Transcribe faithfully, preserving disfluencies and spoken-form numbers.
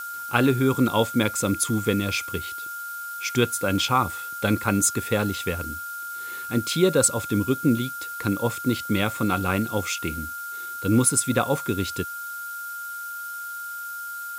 Alle hören aufmerksam zu, wenn er spricht. Stürzt ein Schaf, dann kann es gefährlich werden. Ein Tier, das auf dem Rücken liegt, kann oft nicht mehr von allein aufstehen. Dann muss es wieder aufgerichtet